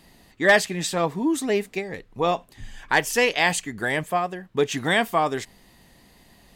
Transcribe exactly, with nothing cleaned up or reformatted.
You're asking yourself, who's Leif Garrett? Well, I'd say ask your grandfather, but your grandfather's